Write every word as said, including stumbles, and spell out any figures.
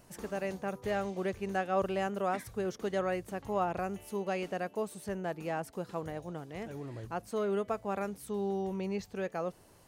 Ezketaren tartean gurekin da gaur Leandro Azkue Eusko Jaurlaritzako arrantzu gaietarako zuzendaria. Azkue jauna, egunon, eh? Egunon bai. Atzo Europako arrantzu ministroek adostu